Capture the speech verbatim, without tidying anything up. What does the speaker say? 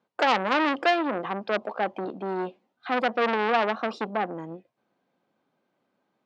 ก่อนหน้านี้ก็เห็นทำตัวปกติดีใครจะไปรู้อะว่าเขาคิดแบบนั้น